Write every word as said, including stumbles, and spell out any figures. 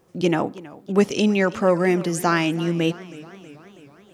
you know, within your program design, you may